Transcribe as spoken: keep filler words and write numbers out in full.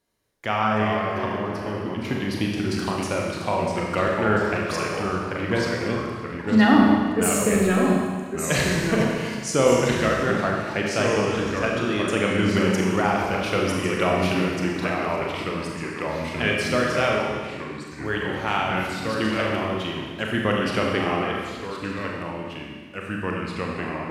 guy a couple months ago who introduced me to this concept called the Gartner Hype Cycle. Have you guys heard of it? Have you guys no. This no, okay. no. no. So the Gartner Hype Cycle is essentially, it's like a movement, it's a graph that shows the adoption of new technology. Shows the adoption. And it starts out where you have new technology, everybody's jumping on it. New technology, everybody's jumping on it.